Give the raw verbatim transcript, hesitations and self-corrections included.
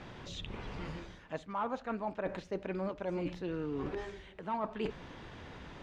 As malvas, quando vão para crescer para, para muito, dão apelido.